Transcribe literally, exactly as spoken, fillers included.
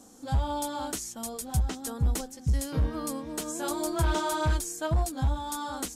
lost, so lost. Don't know what to do. So lost, so lost.